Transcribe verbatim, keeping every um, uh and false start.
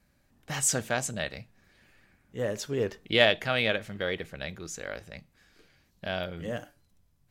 That's so fascinating. Yeah, it's weird. Yeah, coming at it from very different angles there, I think. Um, yeah.